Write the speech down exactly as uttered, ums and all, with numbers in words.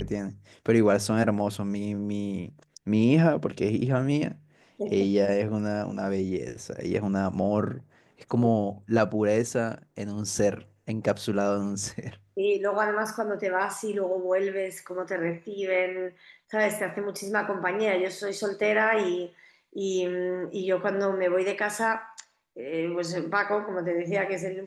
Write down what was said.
que tiene. Pero igual son hermosos. Mi, mi, mi hija, porque es hija mía, ella es una, una belleza, ella es un amor, es como la pureza en un ser, encapsulado en un ser. Y luego además cuando te vas y luego vuelves, cómo te reciben, ¿sabes? Te hace muchísima compañía. Yo soy soltera y, y, y yo cuando me voy de casa, eh, pues Paco, como te decía, que es el